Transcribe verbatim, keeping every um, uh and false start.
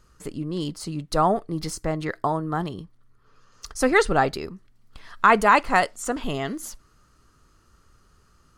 that you need, so you don't need to spend your own money. So here's what I do. I die cut some hands